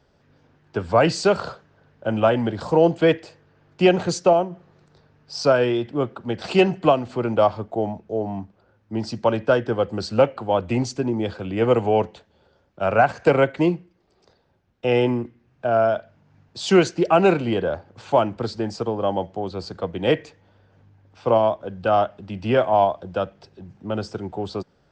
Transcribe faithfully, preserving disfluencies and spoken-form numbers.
te wysig in lyn met die grondwet teengestaan. Sy het ook met geen plan vorendag gekom om munisipaliteite wat misluk, waar dienste nie meer gelewer word, reg te ruk nie. En uh, soos die ander lede van president Cyril Ramaphosa se kabinet, vra da, die D A dat minister Nkosi